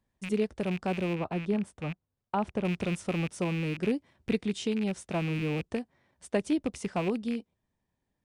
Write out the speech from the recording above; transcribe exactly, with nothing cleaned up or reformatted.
с директором кадрового агентства, автором трансформационной игры «Приключения в страну Лиотте», статей по психологии